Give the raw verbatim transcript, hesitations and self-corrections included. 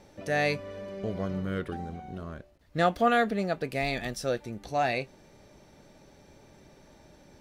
day, or by murdering them at night. Now, upon opening up the game and selecting play,